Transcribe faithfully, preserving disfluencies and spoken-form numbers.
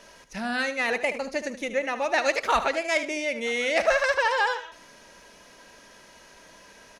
ใช่ไงแล้วแกก็ต้องช่วยฉันคิดด้วยนะว่าแบบว่าจะขอเขายังไงดีอย่างนี้